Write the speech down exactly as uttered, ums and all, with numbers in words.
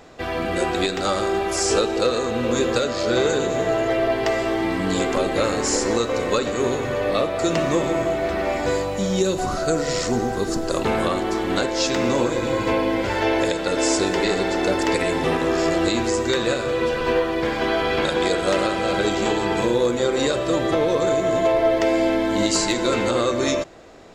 На двенадцатом этаже не погасло твое окно. Я вхожу в автомат ночной, этот свет, как тревожный взгляд. Набираю номер я твой и сигналы